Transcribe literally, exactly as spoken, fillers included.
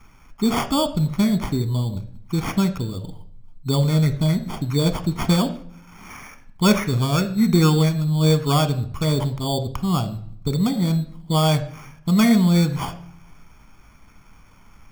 Just stop and fancy a moment. Just think a little. Don't anything suggest itself? Bless your heart, you dear women live right in the present all the time. But a man, why, a man lives